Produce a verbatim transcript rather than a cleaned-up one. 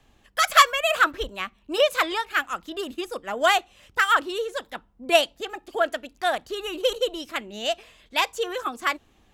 ก็ฉันไม่ได้ทำผิดไงนี่ฉันเลือกทางออกที่ดีที่สุดแล้วเว้ยทางออกที่ดีที่สุดกับเด็กที่มันควรจะไปเกิดที่ดีที่ที่ดีขนาดนี้และชีวิตของฉัน